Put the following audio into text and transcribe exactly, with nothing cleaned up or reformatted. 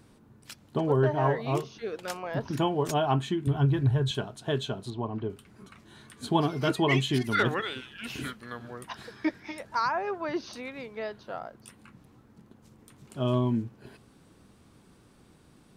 Don't what worry. What the hell I'll, are you I'll, shooting them with? Don't worry. I, I'm shooting. I'm getting headshots. Headshots is what I'm doing. That's what. I, that's what I'm shooting them with. What are you shooting them with? I was shooting headshots. Um.